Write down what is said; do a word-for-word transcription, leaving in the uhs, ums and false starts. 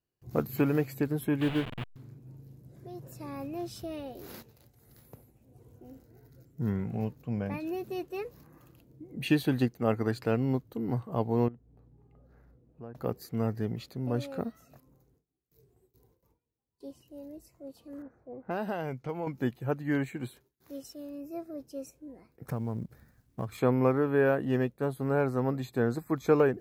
Hadi söylemek istediğin söyleyebilir. Bir tane şey. Hmm, unuttum ben. Ben ne dedim? Bir şey söyleyecektin arkadaşlarını, unuttun mu? Abone olup like atsınlar demiştim. Başka? Evet. Dişlerimiz fırçalasın. Ha, tamam peki. Hadi görüşürüz. Dişlerinizi fırçasınlar. Tamam. Akşamları veya yemekten sonra her zaman dişlerinizi fırçalayın.